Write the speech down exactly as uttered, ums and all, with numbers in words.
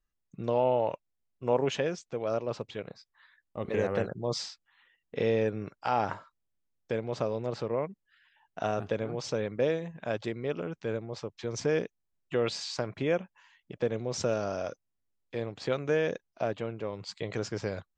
No, no rushes, te voy a dar las opciones. Ok, Mira, a ver. tenemos en A, tenemos a Donald Cerrón, a- Ajá. tenemos en B a Jim Miller, tenemos opción C, George Saint Pierre, y tenemos a, en opción D a John Jones. ¿Quién crees que sea?